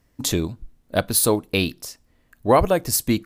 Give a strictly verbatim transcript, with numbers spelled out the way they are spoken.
to Episode eight, where I would like to speak